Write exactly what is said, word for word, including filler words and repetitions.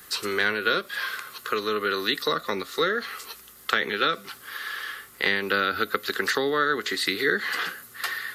To mount it up, put a little bit of leak lock on the flare, tighten it up, and uh, hook up the control wire, which you see here.